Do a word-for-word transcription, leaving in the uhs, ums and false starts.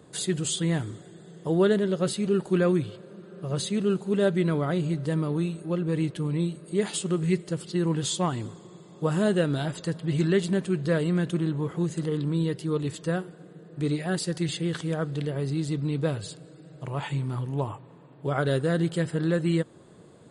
يفسد الصيام. أولا الغسيل الكلوي. غسيل الكلى بنوعيه الدموي والبريتوني يحصل به التفطير للصائم، وهذا ما أفتت به اللجنة الدائمة للبحوث العلمية والإفتاء برئاسة الشيخ عبد العزيز بن باز رحمه الله. وعلى ذلك فالذي